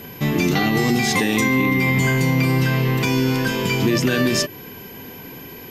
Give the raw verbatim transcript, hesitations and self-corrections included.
and I wanna stay here. Please let me